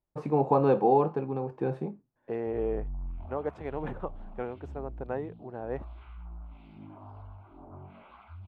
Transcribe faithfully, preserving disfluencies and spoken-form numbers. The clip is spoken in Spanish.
Así como jugando deporte, alguna cuestión así. Eh, no, caché que no, pero creo que nunca se lo conté a nadie. Una vez